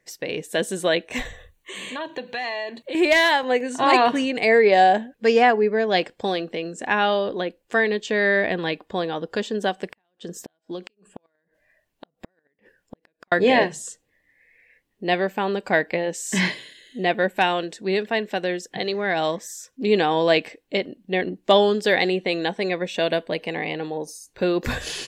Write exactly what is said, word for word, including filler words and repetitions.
space. This is like... Not the bed. Yeah, I'm like, this is oh. my clean area. But yeah, we were like pulling things out, like furniture, and like pulling all the cushions off the couch and stuff, looking for a bird, like a carcass. Yes. Never found the carcass. Never found, we didn't find feathers anywhere else. You know, like it, bones or anything. Nothing ever showed up like in our animals' poop.